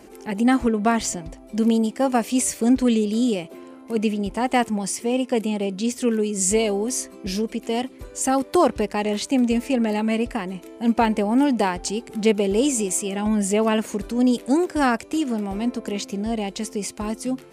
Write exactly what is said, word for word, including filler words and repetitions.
Adina Hulubaș sunt. Duminică va fi Sfântul Ilie, o divinitate atmosferică din registrul lui Zeus, Jupiter sau Thor, pe care îl știm din filmele americane. În panteonul dacic, Gebeleizis era un zeu al furtunii încă activ în momentul creștinării acestui spațiu,